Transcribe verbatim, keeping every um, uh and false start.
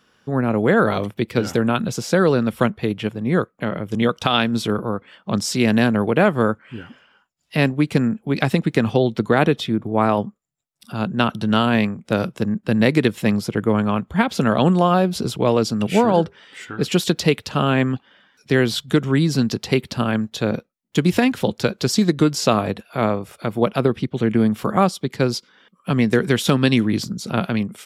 we're not aware of because yeah. they're not necessarily on the front page of the New York uh, of the New York Times or, or on C N N or whatever. Yeah. And we can, we I think we can hold the gratitude while uh, not denying the, the the negative things that are going on, perhaps in our own lives as well as in the sure, world. Sure. It's just to take time. There's good reason to take time to to be thankful, to to see the good side of of what other people are doing for us, because I mean there there's so many reasons. Uh, I mean, f-